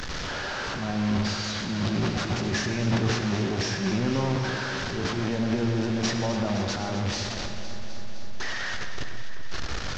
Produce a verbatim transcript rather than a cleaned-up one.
Mas fui crescendo, eu fui envelhecendo, eu fui vendo Deus nesse modão, sabe?